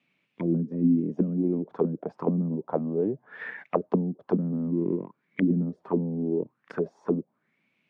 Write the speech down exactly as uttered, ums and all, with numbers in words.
medzi zeleninou, ktorá je pestovaná lokálne, a tou, ktorá nám ide na stôl cez